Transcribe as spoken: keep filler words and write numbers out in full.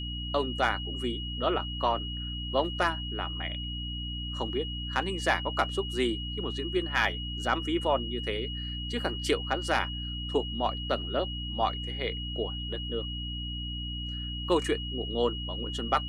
ông ta cũng ví đó là con và ông ta là mẹ. Không biết khán thính giả có cảm xúc gì khi một diễn viên hài dám ví von như thế trước hàng triệu khán giả thuộc mọi tầng lớp, mọi thế hệ của đất nước. Câu chuyện ngụ ngôn mà Nguyễn Xuân Bắc